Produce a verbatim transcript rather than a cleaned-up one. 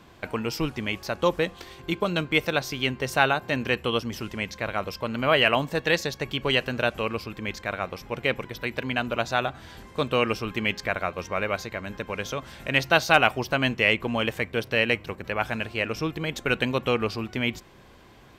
con los ultimates a tope, y cuando empiece la siguiente sala tendré todos mis ultimates cargados. Cuando me vaya a la once tres este equipo ya tendrá todos los ultimates cargados. ¿Por qué? Porque estoy terminando la sala con todos los ultimates cargados, ¿vale? Básicamente por eso. En esta sala justamente hay como el efecto este de electro que te baja energía de los ultimates, pero tengo todos los ultimates